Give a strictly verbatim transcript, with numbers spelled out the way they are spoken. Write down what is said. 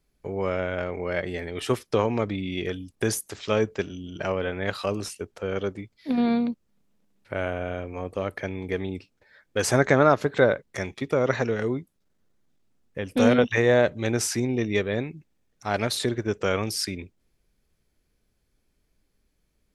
و- ويعني وشفت هما بي التست فلايت الأولانية خالص للطيارة دي. امم. فالموضوع كان جميل. بس أنا كمان على فكرة كان في طيارة حلوة قوي، الطيارة امم. اللي هي من الصين لليابان على نفس شركة الطيران الصيني.